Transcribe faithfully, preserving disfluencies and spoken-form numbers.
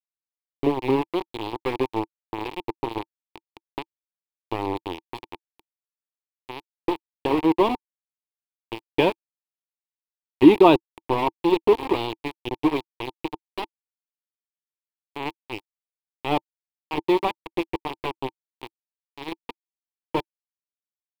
Are you guys crafty at all? Or enjoying stuff? Uh, I do like to think about